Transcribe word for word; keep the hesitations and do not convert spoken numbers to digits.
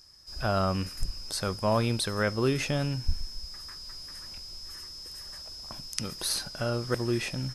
Um, so volumes of revolution, oops, of revolution.